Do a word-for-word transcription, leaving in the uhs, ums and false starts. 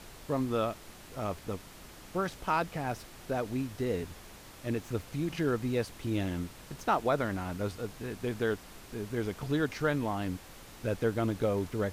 from the uh, the first podcast that we did, and it's the future of E S P N. It's not whether or not. There's a, there, there, there's a clear trend line that they're going to go direct